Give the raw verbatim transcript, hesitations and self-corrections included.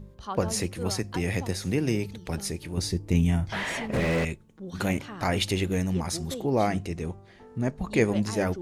Pode ser que você tenha retenção de líquido, pode ser que você tenha é, ganha, tá, esteja ganhando massa muscular, entendeu? Não é porque, vamos dizer,